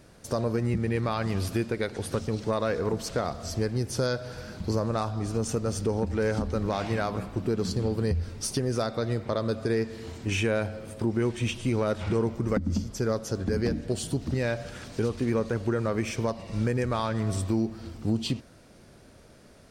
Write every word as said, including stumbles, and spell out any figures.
Stanovení minimální mzdy, tak jak ostatně ukládá evropská směrnice. To znamená, my jsme se dnes dohodli a ten vládní návrh putuje do sněmovny s těmi základními parametry, že v průběhu příštích let do roku dva tisíce dvacet devět postupně v jednotlivých letech budeme navyšovat minimální mzdu vůči